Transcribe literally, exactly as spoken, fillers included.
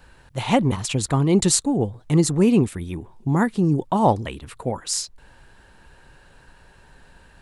The headmaster's gone into school and is waiting for you, marking you all late, of course.